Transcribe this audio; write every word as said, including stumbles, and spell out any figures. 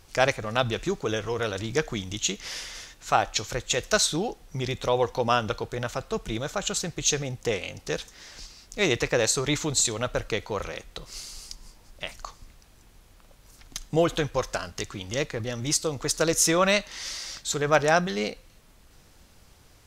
Carica che non abbia più quell'errore alla riga quindici, faccio freccetta su, mi ritrovo il comando che ho appena fatto prima e faccio semplicemente Enter. E vedete che adesso rifunziona perché è corretto. Ecco. Molto importante quindi, eh, che abbiamo visto in questa lezione sulle variabili